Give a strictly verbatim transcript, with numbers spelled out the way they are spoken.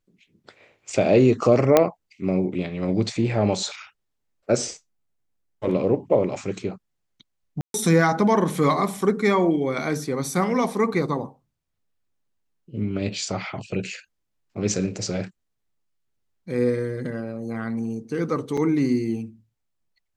في أي قارة مو يعني موجود فيها مصر؟ بس ولا أوروبا ولا أفريقيا؟ بص، هي يعتبر في افريقيا واسيا، بس هنقول افريقيا طبعا. ماشي صح، أفريقيا. طب اسأل أنت سؤال. آه يعني تقدر تقول لي